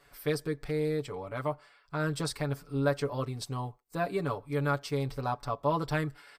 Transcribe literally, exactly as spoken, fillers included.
Facebook page or whatever, and just kind of let your audience know that, you know, you're not chained to the laptop all the time.